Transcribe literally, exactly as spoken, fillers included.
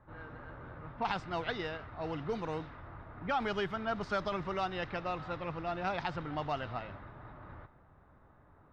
فحص نوعيه او الجمرك قام يضيف لنا بالسيطره الفلانيه كذا، السيطره الفلانيه هاي حسب المبالغ هاي.